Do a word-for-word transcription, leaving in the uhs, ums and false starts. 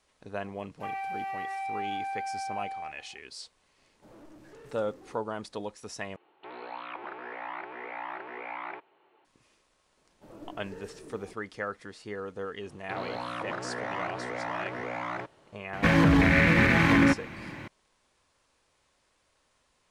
then one point three point three fixes some icon issues. The program still looks the same. And this, for the three characters here, there is now a fix for the ostrich leg. And basic